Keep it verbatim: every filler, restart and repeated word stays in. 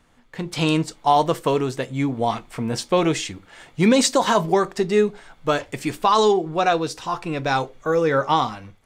contains all the photos that you want from this photo shoot. You may still have work to do, but if you follow what I was talking about earlier on,